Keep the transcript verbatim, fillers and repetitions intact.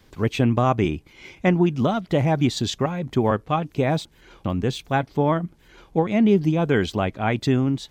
Rich and Bobby, and we'd love to have you subscribe to our podcast on this platform or any of the others like iTunes,